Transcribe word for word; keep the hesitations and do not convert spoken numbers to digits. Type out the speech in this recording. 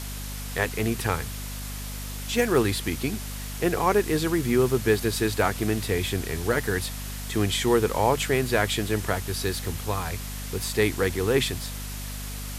at any time. Generally speaking, an audit is a review of a business's documentation and records to ensure that all transactions and practices comply with state regulations.